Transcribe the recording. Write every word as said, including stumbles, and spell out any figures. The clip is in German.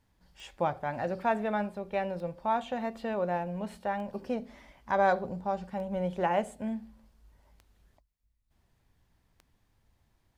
Sportwagen. Also quasi, wenn man so gerne so einen Porsche hätte oder einen Mustang. Okay, aber gut, einen Porsche kann ich mir nicht leisten.